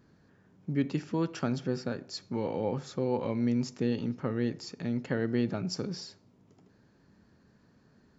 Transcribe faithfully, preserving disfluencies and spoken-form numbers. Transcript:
beautiful transvestites were also a mainstay in parades and cabaret dances